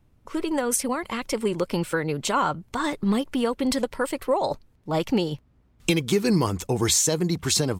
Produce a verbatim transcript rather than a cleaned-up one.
including those who aren't actively looking for a new job but might be open to the perfect role, like me. In a given month, over seventy percent of